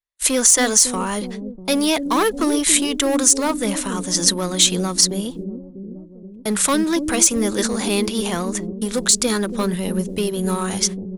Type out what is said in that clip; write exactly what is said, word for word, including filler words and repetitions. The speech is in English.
feel satisfied, and yet I believe few daughters love their fathers as well as she loves me." And fondly pressing the little hand he held, he looked down upon her with beaming eyes,